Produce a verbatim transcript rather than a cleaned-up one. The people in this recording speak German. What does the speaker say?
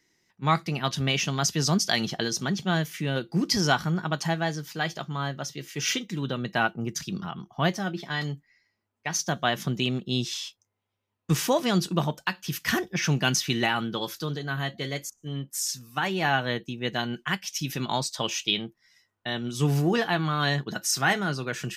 Marketing Automation und was wir sonst eigentlich alles, manchmal für gute Sachen, aber teilweise vielleicht auch mal, was wir für Schindluder mit Daten getrieben haben. Heute habe ich einen Gast dabei, von dem ich, bevor wir uns überhaupt aktiv kannten, schon ganz viel lernen durfte und innerhalb der letzten zwei Jahre, die wir dann aktiv im Austausch stehen, ähm, sowohl einmal oder zweimal sogar schon